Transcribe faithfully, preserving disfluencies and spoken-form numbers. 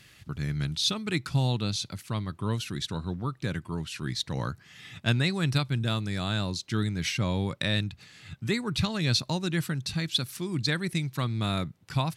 And somebody called us from a grocery store who worked at a grocery store, and they went up and down the aisles during the show, and they were telling us all the different types of foods, everything from uh, cough